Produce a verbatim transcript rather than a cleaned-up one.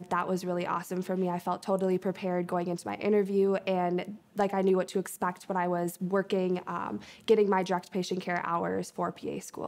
That was really awesome for me. I felt totally prepared going into my interview, and like I knew what to expect when I was working, um, getting my direct patient care hours for P A school.